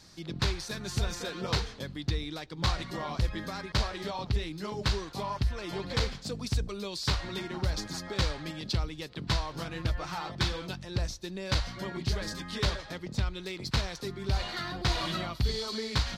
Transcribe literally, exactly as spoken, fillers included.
The bass and the sunset low. Every day like a Mardi Gras. Everybody party all day. No work, all play, okay? So we sip a little something, leave the rest to spill. Me and Charlie at the bar running up a high bill. Nothing less than ill when we dress to kill. Every time the ladies pass, they be like, can y'all feel me?